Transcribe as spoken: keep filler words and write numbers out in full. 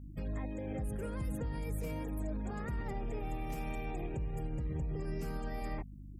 А ты раскрой свое сердце, поверь.